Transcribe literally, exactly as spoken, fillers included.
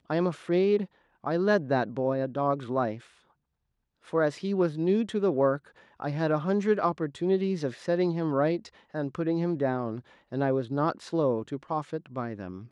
I am afraid I led that boy a dog's life, for as he was new to the work, I had a hundred opportunities of setting him right and putting him down, and I was not slow to profit by them.